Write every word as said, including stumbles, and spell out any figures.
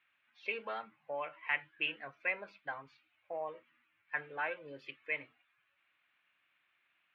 Seaburn Hall had been a famous dance hall and live music venue.